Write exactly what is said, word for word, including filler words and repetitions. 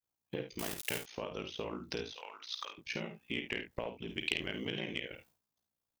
If my stepfather sold this old sculpture, he did probably become a millionaire.